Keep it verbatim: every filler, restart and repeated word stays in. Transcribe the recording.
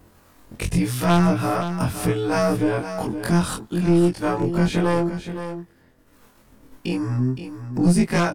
הכתיבה האפלה והכל כך לילית ועמוקה שלהם עם מוזיקה